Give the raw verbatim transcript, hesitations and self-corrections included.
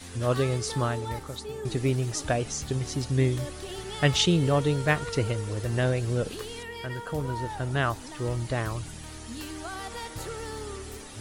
nodding and smiling across the intervening space to Missus Moon, and she nodding back to him with a knowing look, and the corners of her mouth drawn down.